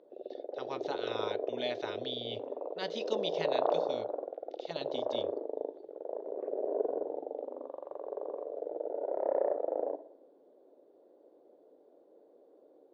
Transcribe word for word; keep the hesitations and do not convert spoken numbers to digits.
ทำความสะอาดดูแลสามีหน้าที่ก็มีแค่นั้นก็คือแค่นั้นจริงๆ